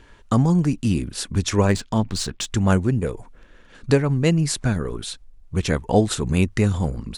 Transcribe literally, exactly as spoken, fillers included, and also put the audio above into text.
Among the eaves which rise opposite to my window, there are many sparrows which have also made their homes.